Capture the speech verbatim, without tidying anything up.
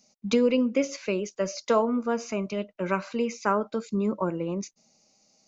During this phase the storm was centered roughly south of New Orleans.